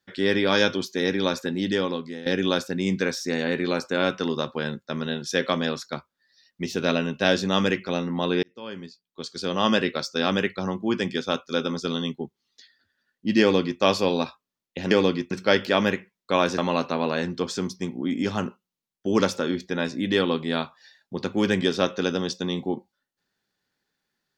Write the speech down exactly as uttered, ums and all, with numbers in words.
eri ajatusten, erilaisten ideologien, erilaisten intressien ja erilaisten ajattelutapojen tämmöinen sekamelska, missä tällainen täysin amerikkalainen malli ei toimisi, koska se on Amerikasta, ja Amerikkahan on kuitenkin, jos ajattelee tämmöisellä niin kuin ideologitasolla, eihän ideologit, että kaikki amerikkalaiset samalla tavalla, ei nyt ole semmoista niin kuin ihan puhdasta yhtenäisideologiaa, mutta kuitenkin, jos ajattelee tämmöistä niin kuin